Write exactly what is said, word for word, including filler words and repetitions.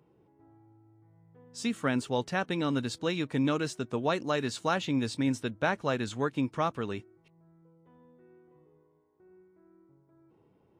See friends, while tapping on the display you can notice that the white light is flashing. This means that backlight is working properly.